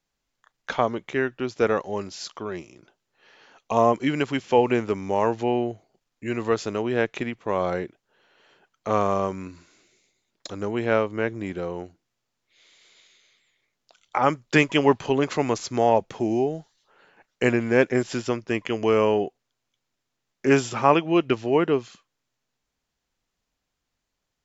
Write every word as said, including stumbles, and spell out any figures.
comic characters that are on screen. Um, even if we fold in the Marvel universe, I know we had Kitty Pryde. Um, I know we have Magneto. I'm thinking we're pulling from a small pool, and in that instance, I'm thinking, well, is Hollywood devoid of